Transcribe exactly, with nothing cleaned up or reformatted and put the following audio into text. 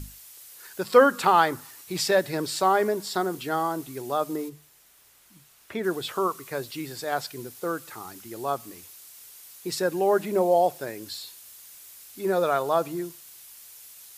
The third time he said to him, Simon, son of John, do you love me? Peter was hurt because Jesus asked him the third time, do you love me? He said, Lord, you know all things. You know that I love you.